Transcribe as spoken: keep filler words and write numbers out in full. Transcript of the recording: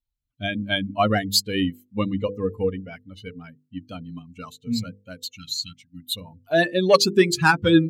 And and I rang Steve when we got the recording back, and I said, mate, you've done your mum justice. Mm. That That's just such a good song. And, and lots of things happen.